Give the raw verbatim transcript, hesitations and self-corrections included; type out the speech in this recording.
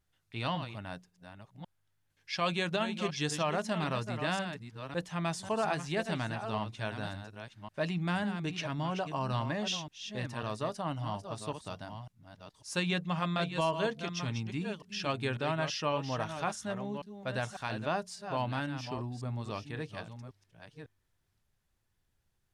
قیام کند. شاگردانی که جسارت مرا دیدند به تمسخر و اذیت من اقدام کردند، ولی من به کمال آرامش به اعتراضات آنها پاسخ دادم. سید محمد باقر که چنین دید، شاگردانش را مرخص نمود و در خلوت با من شروع به مذاکره کرد.